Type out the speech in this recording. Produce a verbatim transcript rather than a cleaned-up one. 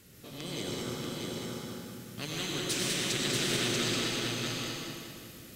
I'm number two.